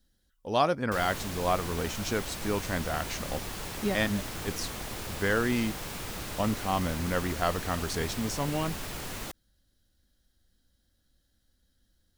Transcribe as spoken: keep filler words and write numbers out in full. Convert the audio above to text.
A lot of interactions, a lot of relationships feel transactional. Yeah. And it's very uncommon whenever you have a conversation with someone